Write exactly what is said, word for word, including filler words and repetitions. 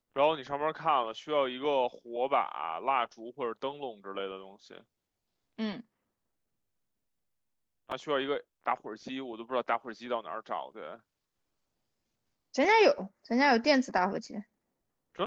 然后你上面看了，需要一个火把、蜡烛或者灯笼之类的东西。嗯。啊，需要一个打火机，我都不知道打火机到哪儿找的。咱家有，咱家有电子打火机。